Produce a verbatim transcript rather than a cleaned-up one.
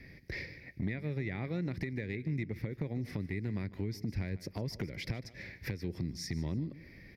Mehrere Jahre nachdem der Regen die Bevölkerung von Dänemark größtenteils ausgelöscht hat, versuchen Simon